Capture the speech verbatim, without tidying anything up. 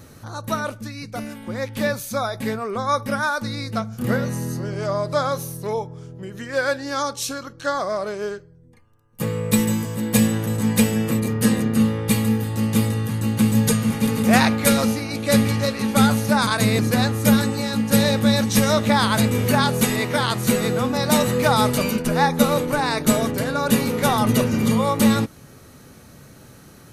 La partita, quel che so è che non l'ho gradita, e se adesso mi vieni a cercare, è così che mi devi far stare, senza niente per giocare. Grazie, grazie, non me lo scordo, prego, prego, te lo ricordo, come